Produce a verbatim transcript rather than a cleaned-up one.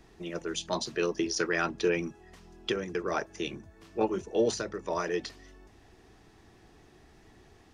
any other responsibilities around doing doing the right thing. What we've also provided